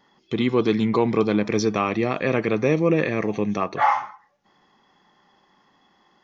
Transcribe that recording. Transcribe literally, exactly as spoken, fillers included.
Privo dell'ingombro delle prese d'aria, era gradevole e arrotondato.